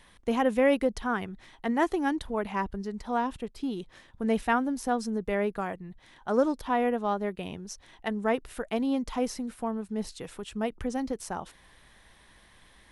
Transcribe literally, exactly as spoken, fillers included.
They had a very good time, and nothing untoward happened until after tea, when they found themselves in the berry garden, a little tired of all their games, and ripe for any enticing form of mischief which might present itself.